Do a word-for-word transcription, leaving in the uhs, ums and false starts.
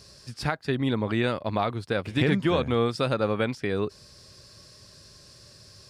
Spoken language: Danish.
tak til Emil og Maria og Markus der, for de ikke havde gjort noget, så havde der været vandskadet.